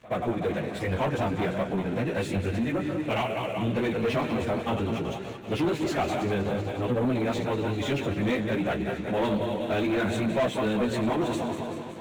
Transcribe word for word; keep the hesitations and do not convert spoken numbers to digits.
per pública d'interès. Estem d'acord que s'han enviat per pública d'interès, és imprescindible, però juntament amb això també estan altres mesures. Mesures fiscals, primer, nosaltres volem eliminar l'impost de transmissions per primer habitatge. Volem eliminar l'impost de béns immobles